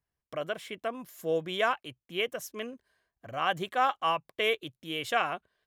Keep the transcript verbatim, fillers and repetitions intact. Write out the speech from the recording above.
प्रदर्शितं फ़ोबिया इत्येतस्मिन् राधिका आप्टे इत्येषा